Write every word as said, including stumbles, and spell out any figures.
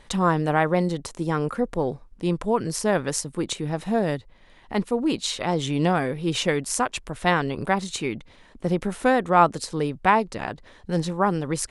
time that I rendered to the young cripple, the important service of which you have heard, and for which, as you know, he showed such profound ingratitude that he preferred rather to leave Baghdad than to run the risk